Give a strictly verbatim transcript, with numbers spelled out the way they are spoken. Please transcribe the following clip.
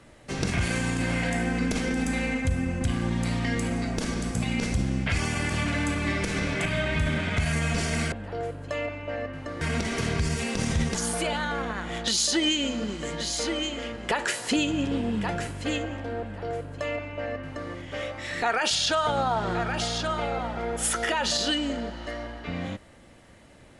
Жизнь, жизнь, как фильм, как фильм. Хорошо, хорошо, скажи.